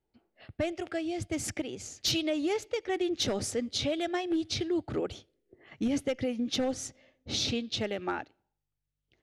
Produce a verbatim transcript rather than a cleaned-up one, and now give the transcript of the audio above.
Pentru că este scris, cine este credincios în cele mai mici lucruri, este credincios și în cele mari.